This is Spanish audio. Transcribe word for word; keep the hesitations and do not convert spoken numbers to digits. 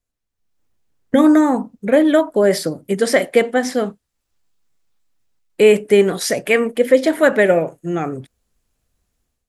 No, no, re loco eso. Entonces, ¿qué pasó? Este, no sé qué, qué fecha fue, pero no.